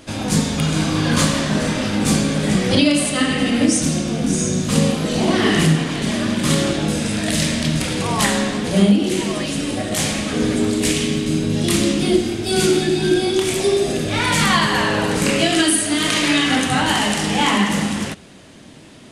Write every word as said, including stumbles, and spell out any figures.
And you guys snap your fingers? Yeah. Ready?